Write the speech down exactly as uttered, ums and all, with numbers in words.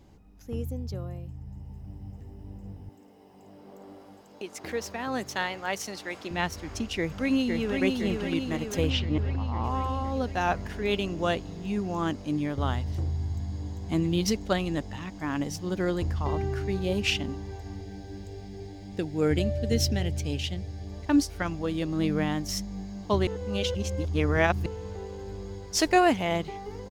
Please enjoy. It's Chris Valentine, licensed Reiki Master Teacher, bringing you Reiki Reiki meditation, all about creating what you want in your life. And the music playing in the background is literally called Creation. The wording for this meditation comes from William Lee Rand's Holy English. So go ahead